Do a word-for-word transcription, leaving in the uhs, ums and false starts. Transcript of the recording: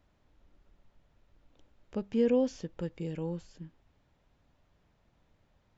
папиросы папиросы